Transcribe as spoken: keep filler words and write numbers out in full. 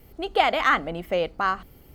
นี่แกได้อ่านไปในเฟซปะ